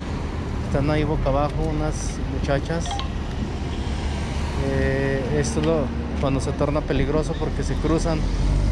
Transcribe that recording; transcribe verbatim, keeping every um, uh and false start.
Están ahí boca abajo unas muchachas. Eh, esto lo, cuando se torna peligroso porque se cruzan